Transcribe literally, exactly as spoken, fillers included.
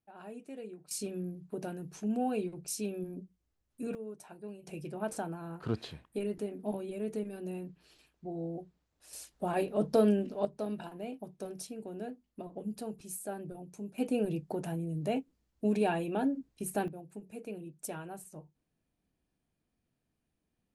아이들의 욕심보다는 부모의 욕심으로 작용이 되기도 하잖아. 그렇지. 예를 들, 어, 예를 들면은, 뭐, 뭐 아이, 어떤, 어떤 반에 어떤 친구는 막 엄청 비싼 명품 패딩을 입고 다니는데, 우리 아이만 비싼 명품 패딩을 입지 않았어.